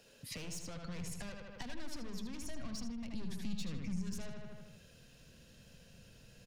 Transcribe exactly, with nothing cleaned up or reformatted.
Facebook race. Uh, I don't know if it was recent or something that you had featured, because there's a